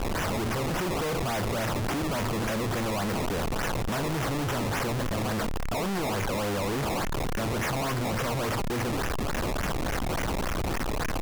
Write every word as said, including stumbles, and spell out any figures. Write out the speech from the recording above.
The Technical Care Podcast is pre-posted every single one is here. My name is Lee Johnson, and my only voice always, that the song my co-host is